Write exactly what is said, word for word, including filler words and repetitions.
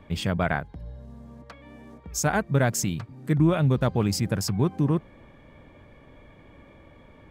Indonesia Barat. Saat beraksi, kedua anggota polisi tersebut turut